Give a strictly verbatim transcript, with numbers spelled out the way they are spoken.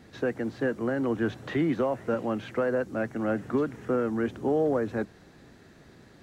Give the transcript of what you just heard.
Second set, Lendl just tees off that one straight at McEnroe. Good firm wrist, always had